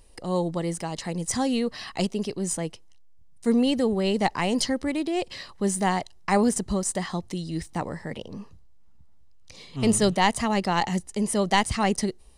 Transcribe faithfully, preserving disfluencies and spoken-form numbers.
oh, what is God trying to tell you? I think it was like, for me, the way that I interpreted it was that I was supposed to help the youth that were hurting. Mm. And so that's how I got, and so that's how I took,